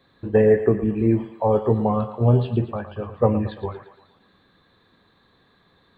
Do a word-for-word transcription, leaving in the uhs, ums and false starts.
there to be lived or to mark one's departure from this world.